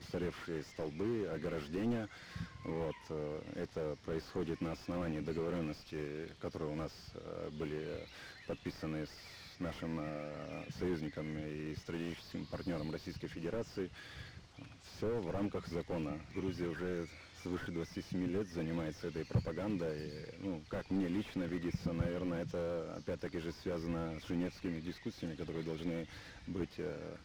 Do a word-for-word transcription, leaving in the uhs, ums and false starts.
устаревшие столбы, ограждения. Вот. Это происходит на основании договоренности, которые у нас были подписаны с нашим союзником и стратегическим партнером Российской Федерации. Все в рамках закона. Грузия уже свыше двадцати семи лет занимается этой пропагандой. И, ну, как мне лично видится, наверное, это опять-таки же связано с женевскими дискуссиями, которые должны быть